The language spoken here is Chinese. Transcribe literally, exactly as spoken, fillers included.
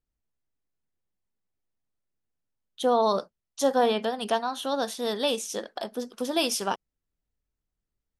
就这个也跟你刚刚说的是类似的，呃，不是不是类似吧？